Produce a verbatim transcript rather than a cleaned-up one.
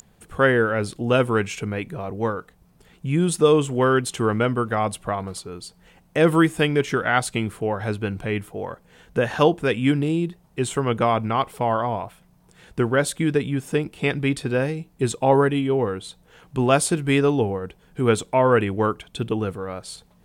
prayer as leverage to make God work. Use those words to remember God's promises. Everything that you're asking for has been paid for. The help that you need is from a God not far off. The rescue that you think can't be today is already yours. Blessed be the Lord, who has already worked to deliver us.